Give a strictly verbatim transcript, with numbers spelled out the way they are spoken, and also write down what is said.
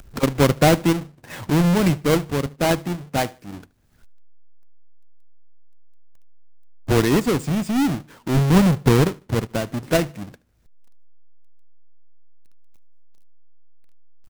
portátil, un monitor portátil táctil. Por eso, sí, sí, un monitor portátil táctil.